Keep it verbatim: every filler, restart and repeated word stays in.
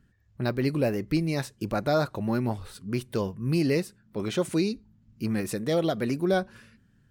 Una película de piñas y patadas como hemos visto miles, porque yo fui y me senté a ver la película